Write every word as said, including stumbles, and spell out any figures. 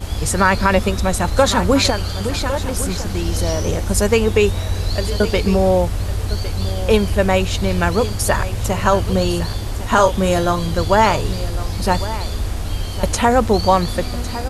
And I kind of think to myself, gosh, I wish I wish I'd listened to these earlier, because I think it would be a little bit more information in my rucksack to help me help me along the way. It was a, a terrible one for